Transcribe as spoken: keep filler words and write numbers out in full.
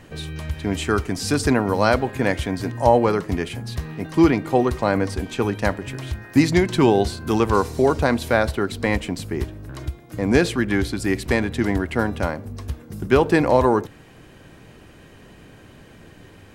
to ensure consistent and reliable connections in all weather conditions, including colder climates and chilly temperatures. These new tools deliver a four times faster expansion speed, and this reduces the expanded tubing return time. The built-in auto